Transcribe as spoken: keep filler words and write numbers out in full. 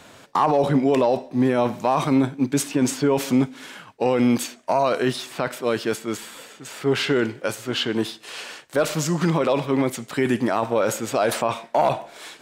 aber auch im Urlaub. Wir waren ein bisschen surfen und oh, ich sag's euch, es ist so schön, es ist so schön. Ich werde versuchen, heute auch noch irgendwann zu predigen, aber es ist einfach, oh,